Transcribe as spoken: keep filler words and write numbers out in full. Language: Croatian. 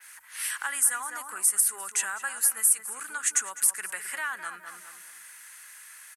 Ali za one koji se suočavaju s nesigurnošću opskrbe hranom,